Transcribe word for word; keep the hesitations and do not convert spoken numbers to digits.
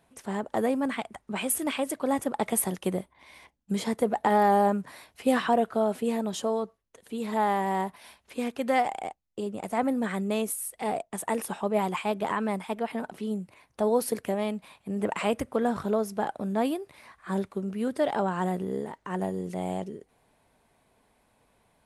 فهبقى دايما ح... بحس ان حياتي كلها هتبقى كسل كده، مش هتبقى فيها حركة، فيها نشاط، فيها فيها كده. يعني اتعامل مع الناس، آه، اسال صحابي على حاجه، اعمل عن حاجه واحنا واقفين، تواصل كمان. ان تبقى حياتك كلها خلاص بقى اونلاين، على الكمبيوتر او على ال على ال